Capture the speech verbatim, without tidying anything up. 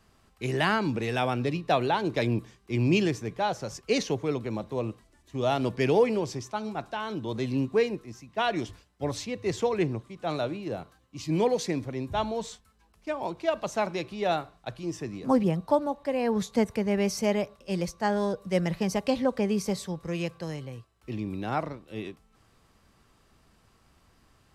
El hambre, la banderita blanca en, en miles de casas, eso fue lo que mató al ciudadano. Pero hoy nos están matando, delincuentes, sicarios, por siete soles nos quitan la vida. Y si no los enfrentamos, ¿qué, qué va a pasar de aquí a, a quince días? Muy bien, ¿cómo cree usted que debe ser el estado de emergencia? ¿Qué es lo que dice su proyecto de ley? Eliminar... Eh,